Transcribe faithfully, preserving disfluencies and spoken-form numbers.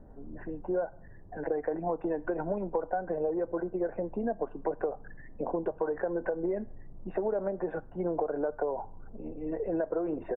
En definitiva, el radicalismo tiene actores muy importantes en la vida política argentina, por supuesto en Juntos por el Cambio también, y seguramente eso tiene un correlato en la provincia.